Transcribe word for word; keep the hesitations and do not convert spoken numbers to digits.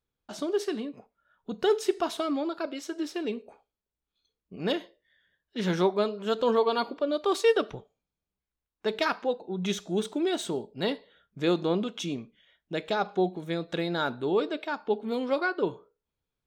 ação desse elenco. O tanto se passou a mão na cabeça desse elenco. Né? Já jogando, já estão jogando a culpa na torcida, pô. Daqui a pouco o discurso começou, né? Veio o dono do time. Daqui a pouco vem o treinador e daqui a pouco vem um jogador.